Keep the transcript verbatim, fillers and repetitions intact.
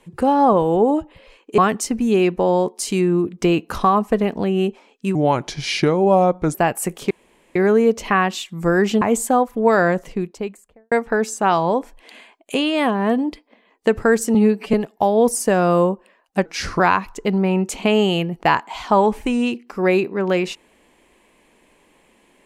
go. You want to be able to date confidently. You want to show up as that securely attached version of self-worth who takes care of herself, and the person who can also attract and maintain that healthy, great relationship